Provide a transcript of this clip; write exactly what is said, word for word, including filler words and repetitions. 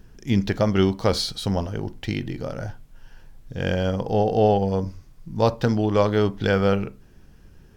inte kan brukas som man har gjort tidigare. Eh, och, och vattenbolaget upplever